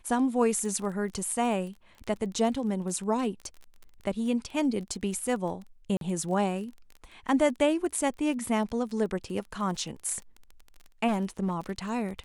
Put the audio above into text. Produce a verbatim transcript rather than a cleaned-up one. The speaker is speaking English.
Some voices were heard to say that the gentleman was right, that he intended to be civil in his way, and that they would set the example of liberty of conscience. And the mob retired.